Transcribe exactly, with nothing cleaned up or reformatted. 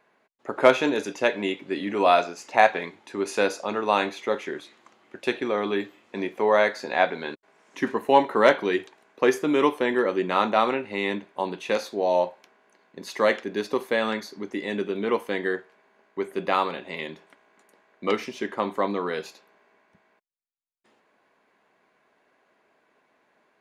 Percussion is a technique that utilizes tapping to assess underlying structures, particularly in the thorax and abdomen. To perform correctly, place the middle finger of the non-dominant hand on the chest wall and strike the distal phalanx with the end of the middle finger with the dominant hand. Motion should come from the wrist.